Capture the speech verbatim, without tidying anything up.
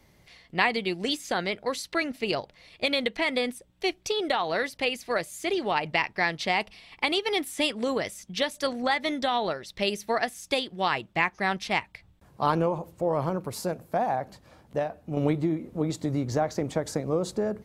Neither do Lee's Summit or Springfield. In Independence, fifteen dollars pays for a citywide background check, and even in Saint Louis, just eleven dollars pays for a statewide background check. I know for a one hundred percent fact that when we do, we used to do the exact same check Saint Louis did,